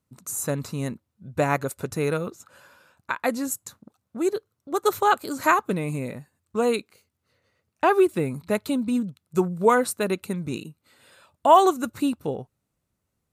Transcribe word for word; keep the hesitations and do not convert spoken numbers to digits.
sentient bag of potatoes. I just, we, what the fuck is happening here? Like, everything that can be the worst that it can be. All of the people